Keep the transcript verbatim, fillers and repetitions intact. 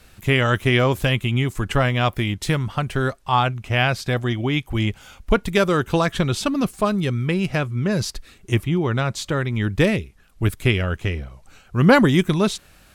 K R K O thanking you for trying out the Tim Hunter Oddcast every week. We put together a collection of some of the fun you may have missed if you are not starting your day with K R K O. Remember, you can listen